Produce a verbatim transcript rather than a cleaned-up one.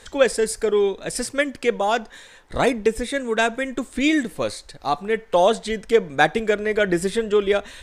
इसको असेस करो। असेसमेंट के बाद right decision would have been to field first. आपने टॉस जीत के बैटिंग करने का डिसीजन जो लिया,